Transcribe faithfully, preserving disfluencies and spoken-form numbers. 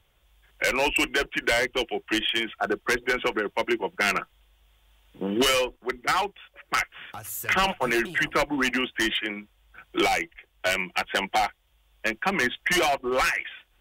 and also Deputy Director of Operations at the Presidency of the Republic of Ghana, will, without facts, come on a reputable radio station like um, Asempa and come and spew out lies